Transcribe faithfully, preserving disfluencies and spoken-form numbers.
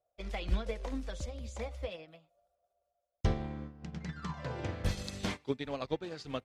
setenta y nueve punto seis F M. Continua la Copa i es